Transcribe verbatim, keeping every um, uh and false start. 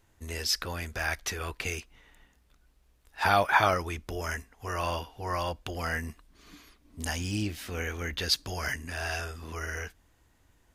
is going back to, okay, how how are we born? We're all we're all born naive. We're we're just born. Uh, we're